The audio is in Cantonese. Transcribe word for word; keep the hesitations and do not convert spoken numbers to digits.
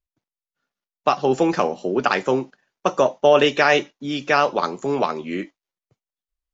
八號風球好大風，北角玻璃街依家橫風橫雨